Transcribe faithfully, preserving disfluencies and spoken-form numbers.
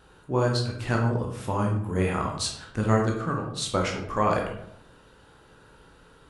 was a kennel of fine greyhounds that are the colonel's special pride.